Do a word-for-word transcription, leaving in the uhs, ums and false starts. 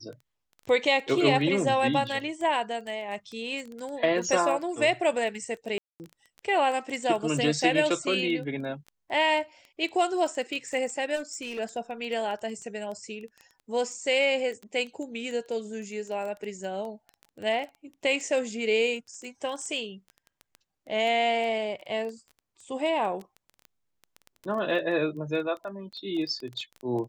Porque aqui eu, eu a prisão um é banalizada, né? Aqui não, é, o pessoal não vê problema em ser preso. Porque lá na prisão tipo, você recebe auxílio. Eu tô livre, né? É, e quando você fica, você recebe auxílio, a sua família lá tá recebendo auxílio, você tem comida todos os dias lá na prisão, né? E tem seus direitos. Então, assim, é, é surreal. Não, é, é, mas é exatamente isso. Tipo,